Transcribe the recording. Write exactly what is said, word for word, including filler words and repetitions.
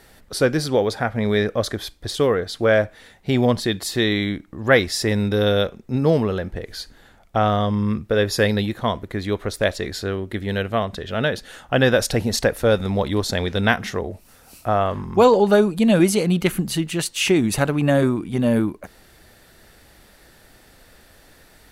So this is what was happening with Oscar Pistorius, where he wanted to race in the normal Olympics, um, but they were saying, no, you can't because your prosthetics will give you an advantage. And I know it's, I know that's taking a step further than what you're saying with the natural. Um, well, although, you know, is it any different to just shoes? How do we know, you know...